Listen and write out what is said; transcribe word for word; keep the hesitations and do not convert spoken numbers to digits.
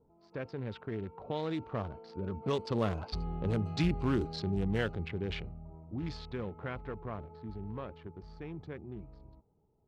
Stetson has created quality products that are built to last and have deep roots in the American tradition. We still craft our products using much of the same techniques